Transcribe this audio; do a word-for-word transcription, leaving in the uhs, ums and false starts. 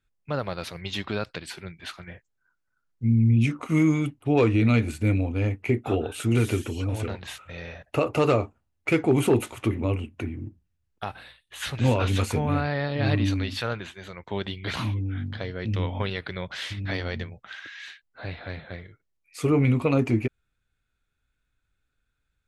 まだまだその未熟だったりするんですかね。未熟とは言えないですね、もうね。結あ、構優れてると思いますよ。そうなんですね。た、ただ、結構嘘をつく時もあるっていうあ、そうです。あ、のはありまそこはすよね。やはりその一うん、緒なんですね。そのコーディングの う界ん、隈と翻うん、訳のうん。界隈でも。はいはいはい。それを見抜かないといけ